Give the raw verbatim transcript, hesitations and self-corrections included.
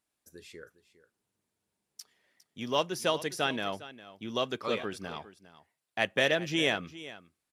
this year. You love the Celtics, I know. You love the Clippers, oh, yeah, the Clippers now. now. At BetMGM,